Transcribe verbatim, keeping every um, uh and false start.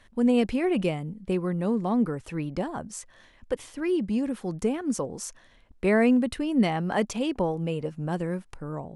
When they appeared again, they were no longer three doves, but three beautiful damsels, bearing between them a table made of mother of pearl.